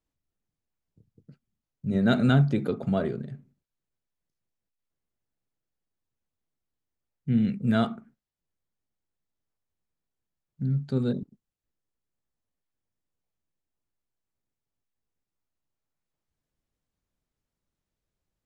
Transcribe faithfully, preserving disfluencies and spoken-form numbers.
ね、な、なんていうか困るよね。うん、な、本当だよ。